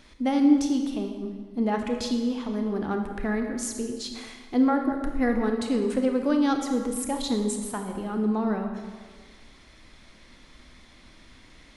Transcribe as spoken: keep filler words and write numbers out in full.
Then tea came, and after tea Helen went on preparing her speech, and Margaret prepared one too, for they were going out to a discussion society on the morrow.